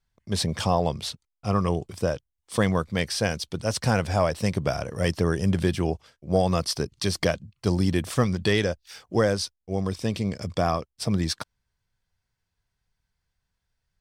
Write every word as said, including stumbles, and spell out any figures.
missing columns. I don't know if that framework makes sense, but that's kind of how I think about it, right? There were individual walnuts that just got deleted from the data. Whereas when we're thinking about some of these